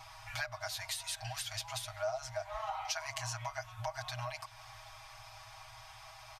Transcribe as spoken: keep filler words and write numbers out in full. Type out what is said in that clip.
Treba ga su iskustvo iz prostog razloga. Čovjek je za Boga, bogat onoliko